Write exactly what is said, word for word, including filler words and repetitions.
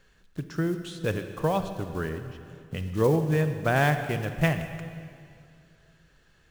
The troops that had crossed the bridge and drove them back in a panic.